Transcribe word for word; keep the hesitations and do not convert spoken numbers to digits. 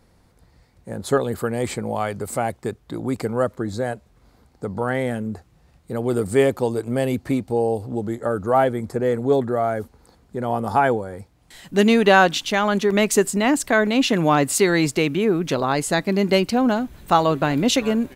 And certainly for Nationwide, the fact that we can represent the brand, you know, with a vehicle that many people will be are driving today and will drive, you know, on the highway. The new Dodge Challenger makes its NASCAR Nationwide Series debut July second in Daytona, followed by Michigan